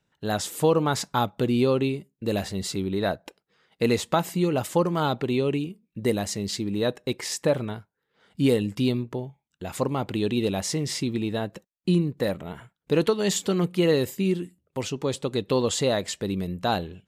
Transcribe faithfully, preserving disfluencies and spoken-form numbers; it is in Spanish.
las formas a priori de la sensibilidad. El espacio, la forma a priori de la sensibilidad externa, y el tiempo, la forma a priori de la sensibilidad interna. Pero todo esto no quiere decir, por supuesto, que todo sea experimental.